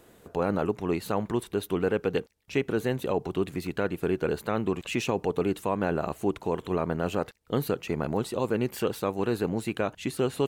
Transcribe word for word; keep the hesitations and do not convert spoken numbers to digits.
Poiana Lupului s-a umplut destul de repede. Cei prezenți au putut vizita diferitele standuri și și-au potolit foamea la food court-ul amenajat. Însă cei mai mulți au venit să savureze muzica și să